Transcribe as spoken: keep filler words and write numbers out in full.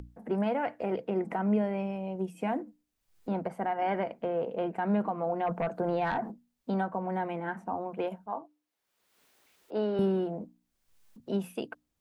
primero el, el cambio de visión y empezar a ver eh, el cambio como una oportunidad y no como una amenaza o un riesgo. Y, y sí,